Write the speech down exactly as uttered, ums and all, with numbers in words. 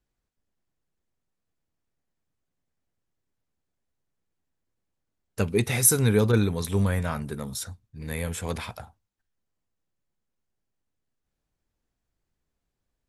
طب ايه تحس ان الرياضة اللي مظلومة هنا عندنا مثلا ان هي مش واخدة حقها؟